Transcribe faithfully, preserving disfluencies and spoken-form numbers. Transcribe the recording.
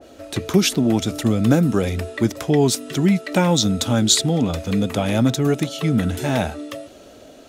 to push the water through a membrane with pores three thousand times smaller than the diameter of a human hair.